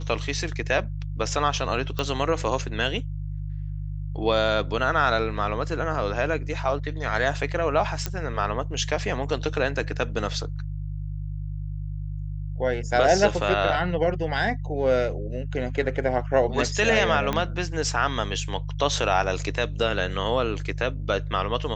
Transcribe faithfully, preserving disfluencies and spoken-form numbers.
تلخيص الكتاب، بس انا عشان قريته كذا مرة فهو في دماغي، وبناء على المعلومات اللي انا هقولها لك دي حاول تبني عليها فكرة، ولو حسيت ان المعلومات مش كافية ممكن تقرأ انت الكتاب بنفسك. كويس، على الاقل بس ف اخد فكره عنه برضو معاك و... وممكن كده كده هقراه بنفسي وستيل هي ايوه معلومات لان بيزنس عامة، مش مقتصرة على الكتاب ده، لان هو الكتاب بقت معلوماته